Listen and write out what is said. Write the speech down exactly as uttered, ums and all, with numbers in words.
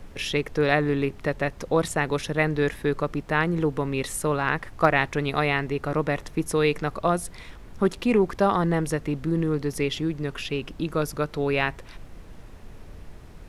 Től előléptetett országos rendőrfőkapitány Lubomir Szolák karácsonyi ajándéka Robert Ficoéknak az, hogy kirúgta a Nemzeti Bűnüldözési Ügynökség igazgatóját,